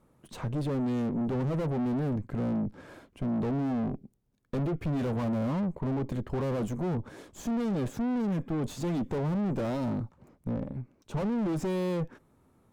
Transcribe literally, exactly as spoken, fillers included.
자기 전에 운동을 하다 보면은 그런 좀 너무 엔돌핀이라고 하나요? 그런 것들이 돌아가지고 수면에, 숙면에 또 지장이 있다고 합니다. 네. 저는 요새